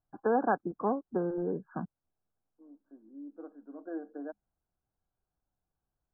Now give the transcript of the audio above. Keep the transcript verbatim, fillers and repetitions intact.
Todo ratico de eso. Mm, sí, pero si tú no te despegas